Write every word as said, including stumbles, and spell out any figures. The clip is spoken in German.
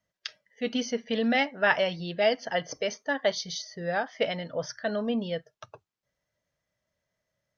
Für diese Filme war er jeweils als bester Regisseur für einen Oscar nominiert.